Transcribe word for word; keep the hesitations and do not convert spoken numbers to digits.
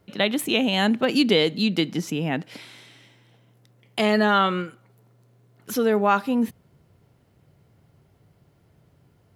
Did I just see a hand? But you did. You did just see a hand. And um, so they're walking.